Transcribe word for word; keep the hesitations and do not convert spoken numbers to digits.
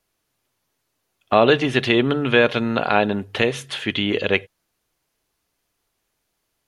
Alle diese Themen werden einen Test für die Re